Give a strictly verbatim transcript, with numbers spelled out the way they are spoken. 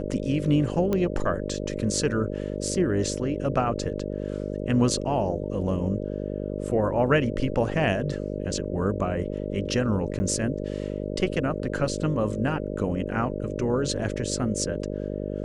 the evening wholly apart to consider seriously about it, and was all alone, for already people had, as it were by a general consent, taken up the custom of not going out of doors after sunset,